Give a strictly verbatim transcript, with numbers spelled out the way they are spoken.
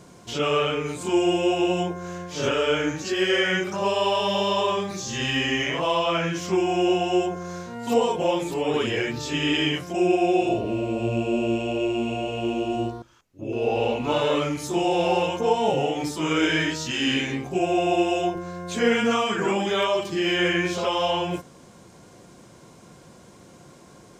神足，身健康，心安舒，左光左眼祈福。我们做工虽辛苦，却能荣耀天上。